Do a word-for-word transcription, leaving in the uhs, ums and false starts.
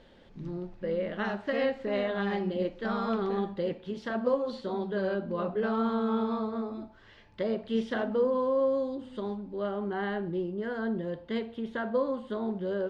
Mon père a fait faire un étang, tes petits sabots sont de bois blanc. Tes petits sabots sont de bois, ma mignonne, tes petits sabots sont de